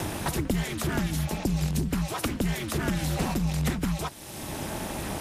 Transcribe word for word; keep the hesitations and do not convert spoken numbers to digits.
Watch the game change. Watch the game change.